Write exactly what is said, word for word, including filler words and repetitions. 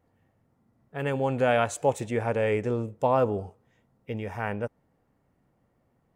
And then one day I spotted you had a little Bible in your hand.